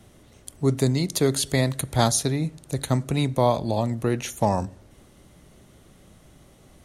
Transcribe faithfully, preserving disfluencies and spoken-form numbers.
With the need to expand capacity, the company bought Longbridge Farm.